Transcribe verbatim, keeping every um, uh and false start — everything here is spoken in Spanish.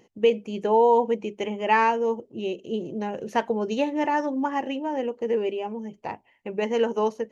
veintidós, veintitrés grados, y, y no, o sea, como diez grados más arriba de lo que deberíamos estar, en vez de los doce,